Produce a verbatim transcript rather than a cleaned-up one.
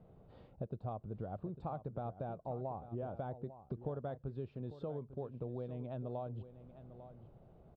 at the top of the draft. We've talked about that a lot. Yeah. The fact that the quarterback position is so important to winning and the longevity.